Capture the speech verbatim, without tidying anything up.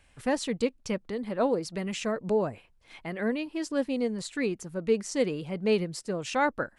Professor Dick Tipton had always been a sharp boy, and earning his living in the streets of a big city had made him still sharper.